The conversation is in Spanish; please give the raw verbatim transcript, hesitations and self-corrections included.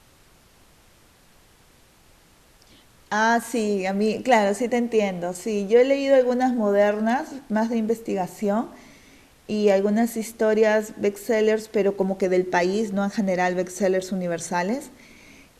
Ah, sí, a mí, claro, sí te entiendo. Sí, yo he leído algunas modernas, más de investigación, y algunas historias bestsellers, pero como que del país, no en general bestsellers universales.